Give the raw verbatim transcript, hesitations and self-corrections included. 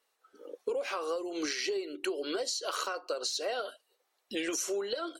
Ruḥeɣ ɣer umejjay n tuɣmas axaṭer sɛiɣ lfula